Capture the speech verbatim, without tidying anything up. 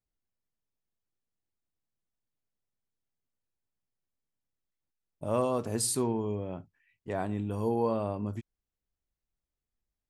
اه تحسه يعني اللي هو مفيش.